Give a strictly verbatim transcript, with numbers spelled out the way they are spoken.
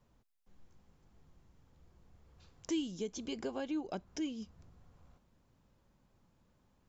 ты я тебе говорю а ты